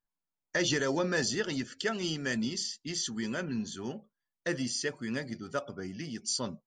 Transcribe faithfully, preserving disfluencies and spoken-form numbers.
Agraw amaziɣ yefka i yiman-is iswi amenzu ad issaki agdud aqbayli yeṭṭsen.